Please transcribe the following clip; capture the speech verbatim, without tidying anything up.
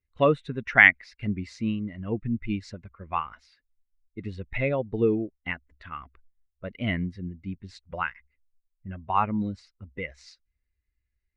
Close to the tracks can be seen an open piece of the crevasse. It is a pale blue at the top, but ends in the deepest black, in a bottomless abyss.